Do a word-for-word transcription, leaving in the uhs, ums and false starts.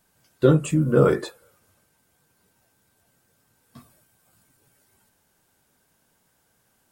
Don't you know it?